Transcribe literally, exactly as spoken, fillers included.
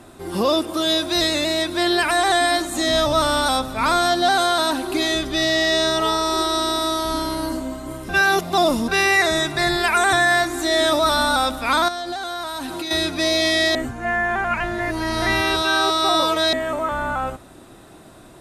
هو طبيب العز وافعاله كبيره، طبيب العز وافعاله كبيره.